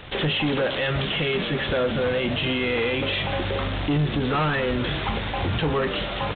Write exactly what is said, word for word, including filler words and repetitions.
Toshiba M K six thousand eight G A H is designed to work